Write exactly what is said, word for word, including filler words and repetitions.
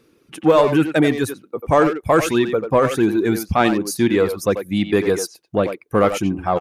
Well, just, I mean, just part, partially, but partially it was, it was Pinewood Studios. It was like the biggest like production house